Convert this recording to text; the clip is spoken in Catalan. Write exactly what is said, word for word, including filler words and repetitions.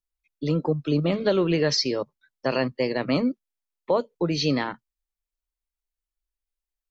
L'incompliment de l'obligació de reintegrament pot originar